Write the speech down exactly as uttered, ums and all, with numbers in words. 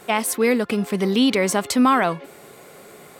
Yes, we're looking for the leaders of tomorrow.